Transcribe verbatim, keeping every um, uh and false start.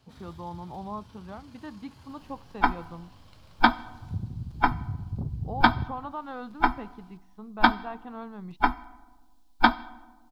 yapıyordu onun, onu hatırlıyorum. Bir de Dixon'u çok seviyordum. O sonradan öldü mü peki Dixon? Ben izlerken ölmemiştim.